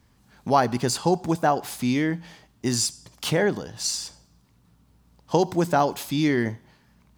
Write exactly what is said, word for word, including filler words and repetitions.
Why? Because hope without fear is careless. Hope without fear